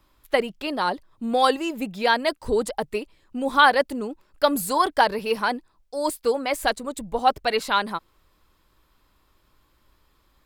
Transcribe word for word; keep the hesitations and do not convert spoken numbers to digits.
ਤਰੀਕੇ ਨਾਲ ਮੌਲਵੀ ਵਿਗਿਆਨਕ ਖੋਜ ਅਤੇ ਮੁਹਾਰਤ ਨੂੰ ਕਮਜ਼ੋਰ ਕਰ ਰਹੇ ਹਨ, ਉਸ ਤੋਂ ਮੈਂ ਸੱਚਮੁੱਚ ਬਹੁਤ ਪਰੇਸ਼ਾਨ ਹਾਂ।